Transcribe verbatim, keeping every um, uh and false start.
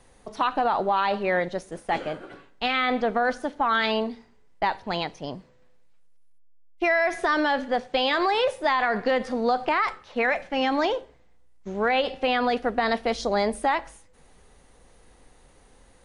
We'll talk about why here in just a second. And diversifying that planting. Here are some of the families that are good to look at. Carrot family, great family for beneficial insects.